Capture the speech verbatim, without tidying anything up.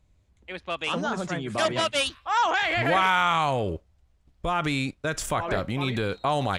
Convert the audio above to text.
It was Bobby. I'm not hunting you, Bobby. Go, Bobby! Oh, hey, hey, hey! Wow. Bobby, that's fucked Bobby, up. You Bobby. need to... Oh, my